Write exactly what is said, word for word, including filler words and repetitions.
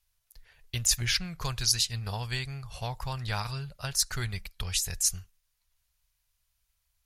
Inzwischen konnte sich in Norwegen Håkon Jarl als König durchsetzen.